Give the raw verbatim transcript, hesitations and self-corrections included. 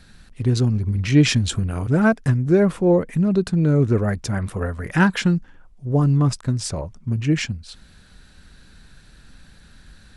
It is only magicians who know that, and therefore, in order to know the right time for every action, one must consult magicians.